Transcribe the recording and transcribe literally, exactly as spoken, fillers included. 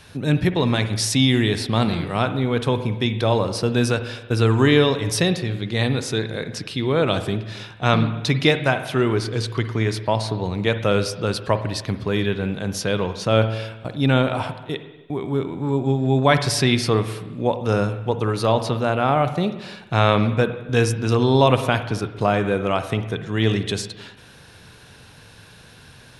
And people are making serious money, right? And we're talking big dollars. So there's a there's a real incentive, again, it's a it's a key word, I think, um, to get that through as, as quickly as possible and get those those properties completed and, and settled. So, you know, it, we, we, we'll, we'll wait to see sort of what the what the results of that are, I think. Um, but there's there's a lot of factors at play there that I think that really just